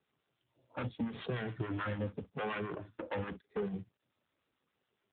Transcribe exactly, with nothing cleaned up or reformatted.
As you said, reminded the boy of the old king.